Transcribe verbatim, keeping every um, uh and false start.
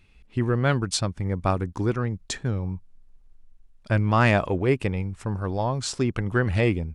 He remembered something about a glittering tomb, and Maya awakening from her long sleep in Grimhagen